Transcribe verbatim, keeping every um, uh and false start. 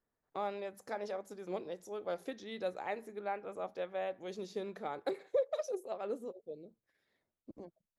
Und jetzt kann ich auch zu diesem Hund nicht zurück, weil Fidschi das einzige Land ist auf der Welt, wo ich nicht hin kann. Das ist auch alles so drin. Ne?